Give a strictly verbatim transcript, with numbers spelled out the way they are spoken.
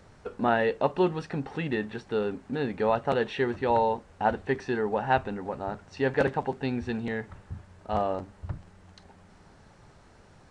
my upload was completed just a minute ago. I thought I'd share with y'all how to fix it or what happened or whatnot. See, I've got a couple things in here. Uh,